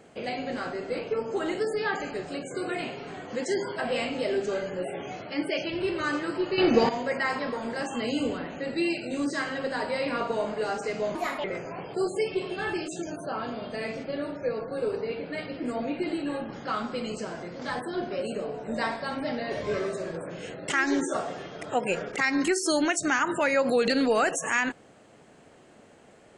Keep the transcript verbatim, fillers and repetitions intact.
Headline बना देते हैं कि वो खोले तो सही आर्टिकल, क्लिक्स तो बढ़े, which is again yellow journalism. And secondly, मान लो कि कहीं बॉम्ब अटैक या बॉम्ब ब्लास्ट नहीं हुआ है, फिर भी न्यूज चैनल ने बता दिया यहाँ बॉम्ब ब्लास्ट है, बॉम्ब है, तो उससे कितना देश को नुकसान होता है, कितने लोग फेयरफुल होते हैं, कितना इकोनॉमिकली लोग काम पे नहीं जाते, तो that's all very wrong and that comes under yellow journalism. Thanks. Okay, thank you so much ma'am for your golden words, and